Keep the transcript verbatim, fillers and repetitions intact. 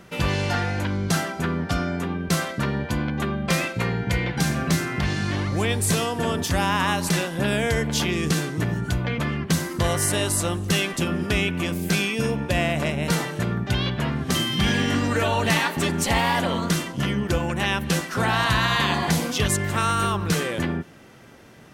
When someone tries to hurt you or says something to make you feel bad, you don't have to tattle, you don't have to cry, just calmly